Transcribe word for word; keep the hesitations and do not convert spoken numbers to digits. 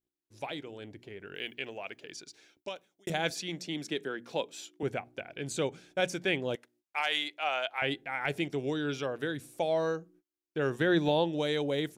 vital indicator in, in a lot of cases. But we have seen teams get very close without that. And so that's the thing. Like, I uh, I I think the Warriors are very far, they're a very long way away from